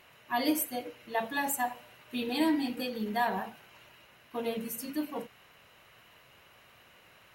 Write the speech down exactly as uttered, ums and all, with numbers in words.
Al este, la plaza primeramente lindaba con el distrito fortificado.